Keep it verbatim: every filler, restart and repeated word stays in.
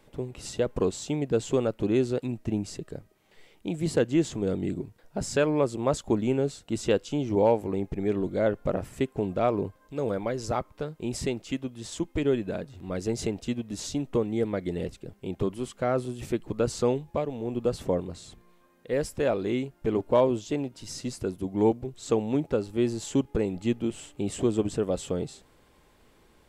que se aproxime da sua natureza intrínseca. Em vista disso, meu amigo, as células masculinas que se atinge o óvulo em primeiro lugar para fecundá-lo não é mais apta em sentido de superioridade, mas em sentido de sintonia magnética, em todos os casos de fecundação para o mundo das formas. Esta é a lei pelo qual os geneticistas do globo são muitas vezes surpreendidos em suas observações.